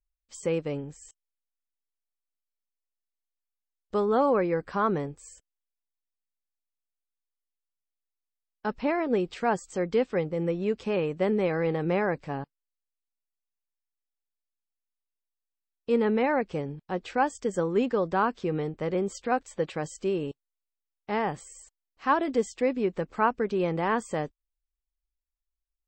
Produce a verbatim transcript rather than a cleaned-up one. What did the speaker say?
savings. Below are your comments. Apparently trusts are different in the U K than they are in America. In American, a trust is a legal document that instructs the trustees how to distribute the property and assets